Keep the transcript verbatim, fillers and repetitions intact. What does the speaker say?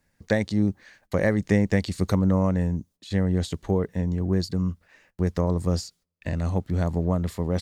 Thank you for everything. Thank you for coming on and sharing your support and your wisdom with all of us. And I hope you have a wonderful rest